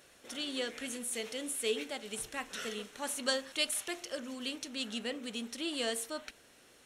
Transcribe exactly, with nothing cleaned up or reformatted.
three-year prison sentence, saying that it is practically impossible to expect a ruling to be given within three years for